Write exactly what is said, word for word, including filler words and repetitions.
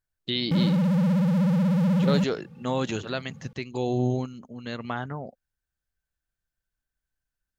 Y, y yo, yo, no, yo solamente tengo un, un hermano.